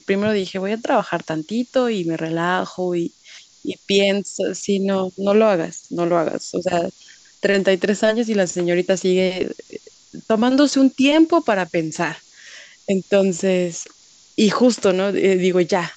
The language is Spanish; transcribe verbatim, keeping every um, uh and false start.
Primero dije: "Voy a trabajar tantito y me relajo y y pienso", sí, no, no lo hagas, no lo hagas. O sea, treinta y tres años y la señorita sigue, eh, tomándose un tiempo para pensar. Entonces, y justo, ¿no? Eh, digo, ya.